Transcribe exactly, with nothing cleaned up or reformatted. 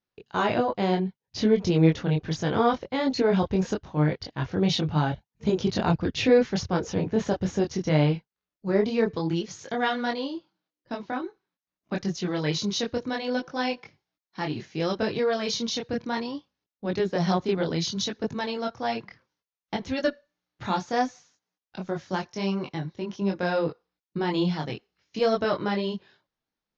I O N to redeem your twenty percent off, and you are helping support Affirmation Pod. Thank you to Awkward True for sponsoring this episode today. Where do your beliefs around money come from? What does your relationship with money look like? How do you feel about your relationship with money? What does a healthy relationship with money look like? And through the process of reflecting and thinking about money, how they feel about money,